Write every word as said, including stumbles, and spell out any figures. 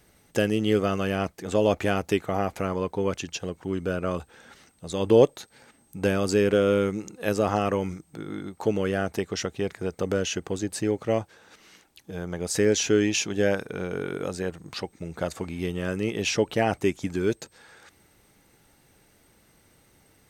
tenni. Nyilván a játék, az alapjáték a Háfrával, a Kovacsicssal, a Kluiberrel az adott, de azért ez a három komoly játékos, aki érkezett a belső pozíciókra, meg a szélső is, ugye azért sok munkát fog igényelni, és sok játékidőt.